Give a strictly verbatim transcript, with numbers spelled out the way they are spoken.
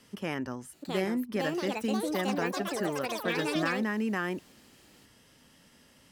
candles. candles. Then get then a fifteen stem bunch of tulips for just nine ninety-nine.